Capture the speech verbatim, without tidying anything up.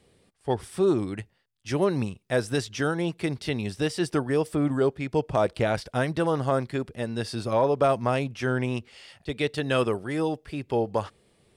for food. Join me as this journey continues. This is the Real Food, Real People podcast. I'm Dylan Honcoop, and this is all about my journey to get to know the real people behind